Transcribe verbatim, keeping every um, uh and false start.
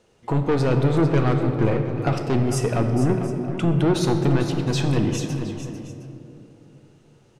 composa deux opéras complets, Artémis et Aboul, tous deux sans thématique nationaliste.